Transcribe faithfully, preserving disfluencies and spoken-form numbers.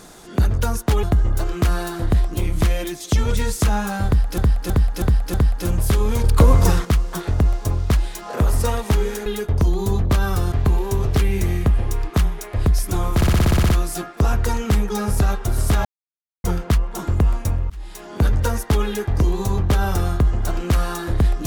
На танцполе она не верит в чудеса. Танцует кукла, розовые ли клуба кудри. Снова заплаканные глаза кусают. На танцполе клуба она